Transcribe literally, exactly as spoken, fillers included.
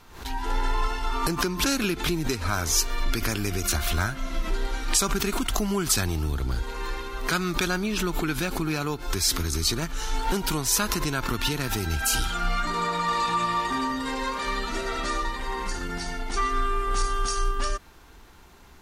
Întâmplările pline de haz pe care le veți afla s-au petrecut cu mulți ani în urmă, cam pe la mijlocul veacului al optsprezecelea, într-un sat din apropierea Veneției.